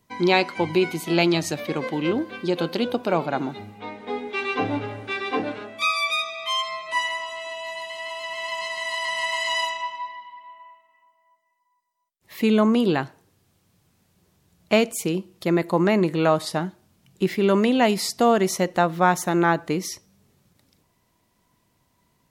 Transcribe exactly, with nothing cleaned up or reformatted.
Μια εκπομπή της Λένιας Ζαφυροπούλου για το τρίτο πρόγραμμα. Φιλομήλα. Έτσι και με κομμένη γλώσσα η Φιλομήλα ιστόρισε τα βάσανά της